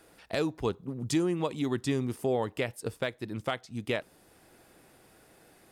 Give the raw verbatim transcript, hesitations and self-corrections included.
output. Doing what you were doing before gets affected. In fact, you get